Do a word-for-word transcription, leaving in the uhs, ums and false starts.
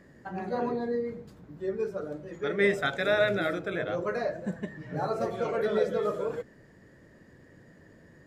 మరి మీ సత్యనారాయణ అడుగుతలేరా? ఒకటే